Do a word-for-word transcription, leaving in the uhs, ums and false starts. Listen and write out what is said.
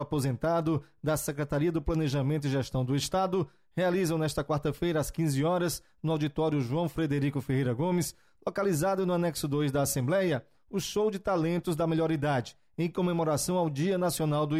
aposentado da Secretaria do Planejamento e Gestão do Estado, realizam nesta quarta-feira às quinze horas, no auditório João Frederico Ferreira Gomes, localizado no anexo dois da Assembleia, o show de talentos da melhor idade, em comemoração ao Dia Nacional do